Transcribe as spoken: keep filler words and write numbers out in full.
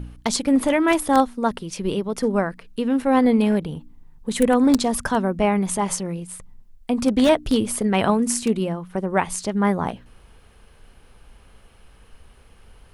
I should consider myself lucky to be able to work even for an annuity, which would only just cover bare necessaries, and to be at peace in my own studio for the rest of my life.